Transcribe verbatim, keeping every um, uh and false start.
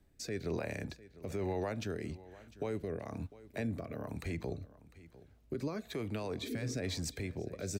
see the land of the Wurundjeri, Woiwurrung and Bunurong people. We'd like to acknowledge First Nations people as the